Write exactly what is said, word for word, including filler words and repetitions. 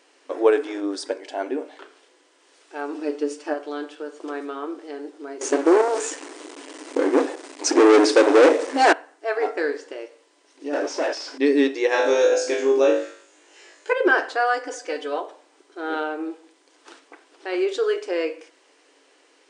What have you spent your time doing? Um, I just had lunch with my mom and my siblings. Very good. It's a good way to spend the day. Yeah, every Thursday. Yeah, that's nice. Do, do you have a, a scheduled life? Pretty much. I like a schedule. Um, I usually take